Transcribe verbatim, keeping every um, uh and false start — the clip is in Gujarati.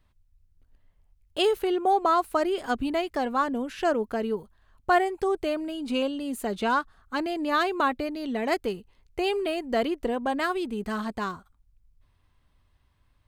એ ફિલ્મોમાં ફરી અભિનય કરવાનું શરૂ કર્યું, પરંતુ તેમની જેલની સજા અને ન્યાય માટેની લડતે તેમને દરિદ્ર બનાવી દીધા હતા.